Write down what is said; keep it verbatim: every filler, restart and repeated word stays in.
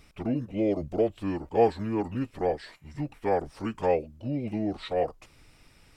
Trunglor brotir, Kashmir nitras, Zuktar frikal guldur short.